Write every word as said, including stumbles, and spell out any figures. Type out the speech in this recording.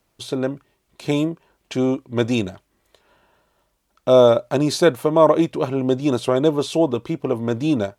wasallam came to Medina. Uh, and he said, فَمَا رَأَيْتُ أَهْلَ الْمَدِينَةِ So I never saw the people of Medina